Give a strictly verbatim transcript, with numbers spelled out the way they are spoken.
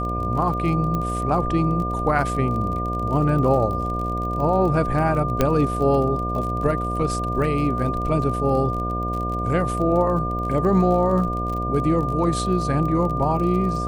mocking, flouting, quaffing, one and all. All have had a bellyful of breakfast brave and plentiful. Therefore, evermore, with your voices and your bodies,